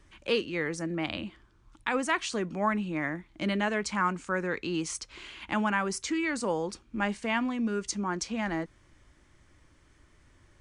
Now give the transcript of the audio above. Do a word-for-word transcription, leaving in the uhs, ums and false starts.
eight years in May. I was actually born here in another town further east, and when I was two years old, my family moved to Montana.